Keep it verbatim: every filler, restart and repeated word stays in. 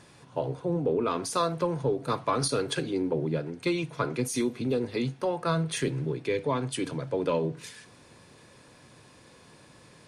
航空母艦山東號甲板上出現無人機群嘅照片引起多間傳媒嘅關注同埋報導。